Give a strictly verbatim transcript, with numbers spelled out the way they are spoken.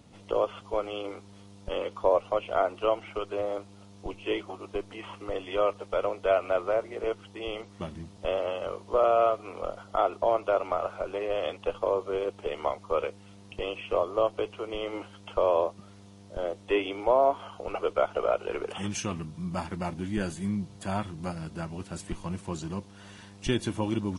داس کنیم کارهاش انجام شده، بودجه حدود بیست میلیارد برای اون در نظر گرفتیم و الان در مرحله انتخاب پیمانکاره که انشالله بتونیم تا دی ماه اون به بهره برداری برسیم. انشالله بهره برداری از این طرح و در واقع تصفیه خانه فاضلاب چه اتفاقی رو به